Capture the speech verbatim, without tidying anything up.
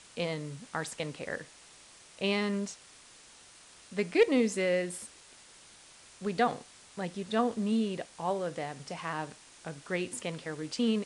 in our skincare. And the good news is we don't. Like, you don't need all of them to have a great skincare routine